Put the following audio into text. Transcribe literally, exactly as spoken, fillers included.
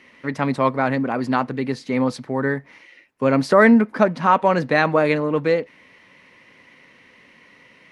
every time we talk about him, but I was not the biggest J M O supporter. But I'm starting to hop on his bandwagon a little bit.